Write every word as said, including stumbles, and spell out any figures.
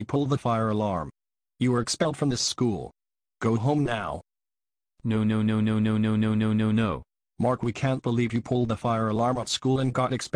Pull the fire alarm. You are expelled from this school. Go home now. No no no no no no no no no no. Mark, we can't believe you pulled the fire alarm at school and got expelled.